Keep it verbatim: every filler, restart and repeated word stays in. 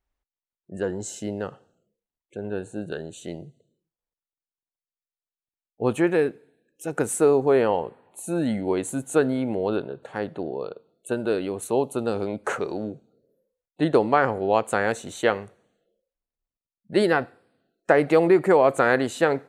人心啊，真的是人心。我觉得这个社会哦，自以为是正义魔人的太多了，真的有时候真的很可恶。你都莫互我知影是谁，你若台中你叫我知影你谁，